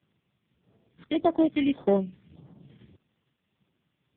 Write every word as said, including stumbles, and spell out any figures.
Что такое телефон?